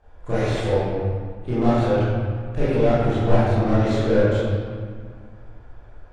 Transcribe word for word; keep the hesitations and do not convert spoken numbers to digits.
Graceful, he muttered, picking up his waxed muddy skirt.